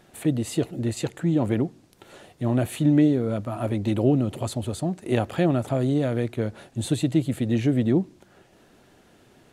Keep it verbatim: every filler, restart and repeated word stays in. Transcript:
fait des, cir des circuits en vélo. Et on a filmé euh, avec des drones trois cent soixante. Et après, on a travaillé avec euh, une société qui fait des jeux vidéo.